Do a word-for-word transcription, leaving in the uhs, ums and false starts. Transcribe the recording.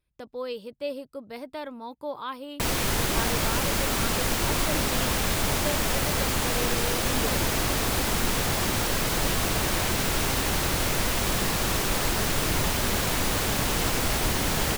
त पोइ हिते हिकु बहितरु मौक़ो आहे कारोबार जो मालिक असुलु में हिते पर्यटन करे रहियो हूंदो।